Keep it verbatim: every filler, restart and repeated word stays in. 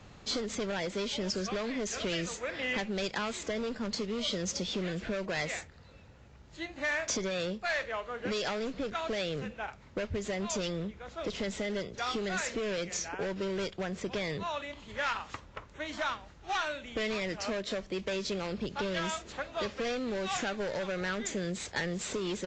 Ancient civilizations with long histories have made outstanding contributions to human progress. Today, the Olympic flame, representing the transcendent human spirit, will be lit once again. Burning at the torch of the Beijing Olympic Games, the flame will travel over mountains and seas